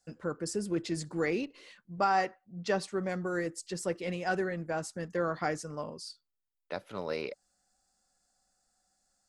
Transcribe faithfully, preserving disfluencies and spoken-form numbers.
purposes, which is great. But just remember, it's just like any other investment. There are highs and lows. Definitely.